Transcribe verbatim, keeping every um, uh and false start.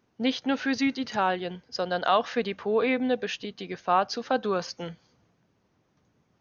Nicht nur für Süditalien, sondern auch für die Poebene besteht die Gefahr zu verdursten.